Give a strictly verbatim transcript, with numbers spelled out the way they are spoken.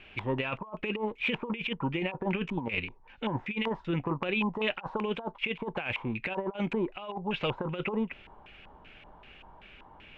Este de aproapele și solicitudinea pentru tineri. În fine, Sfântul Părinte a salutat cercetașii care la întâi august au sărbătorit